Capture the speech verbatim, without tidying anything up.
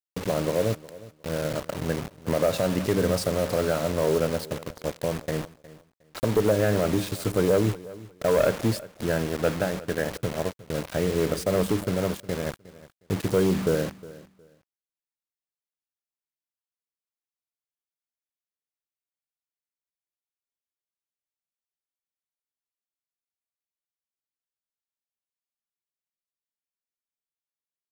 يطلع الغلط آه، من ما بقاش عندي كبر مثلا ان انا اتراجع عنه واقول انا اسف كنت غلطان يعني. الحمد لله يعني ما عنديش الصفه دي قوي، او اتليست يعني بدعي كده يعني، ما اعرفش يعني الحقيقه ايه، بس انا بشوف ان انا مش كده يعني. انت طيب آه،